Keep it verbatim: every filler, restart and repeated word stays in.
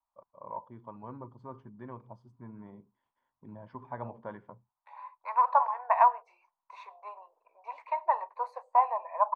رقيقة. المهم القصيدة تشدني وتحسسني إن إني هشوف حاجة مختلفة. دي نقطة مهمة قوي، دي تشدني، دي الكلمة اللي بتوصف فعلا العلاقة